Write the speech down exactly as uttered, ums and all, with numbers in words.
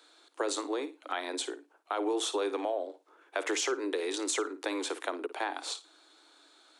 Presently, I answered, I will slay them all, after certain days and certain things have come to pass.